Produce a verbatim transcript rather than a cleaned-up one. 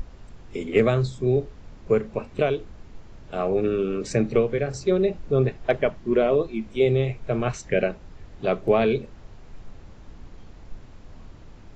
y llevan su cuerpo astral a un centro de operaciones donde está capturado y tiene esta máscara, la cual